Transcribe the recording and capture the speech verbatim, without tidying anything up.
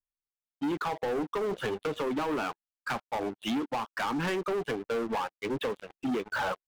以確保工程質素優良及防止或減輕工程對環境造成之影響。